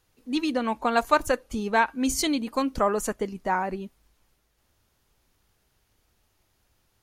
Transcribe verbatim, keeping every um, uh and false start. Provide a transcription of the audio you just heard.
Dividono con la forza attiva missioni di controllo satellitari.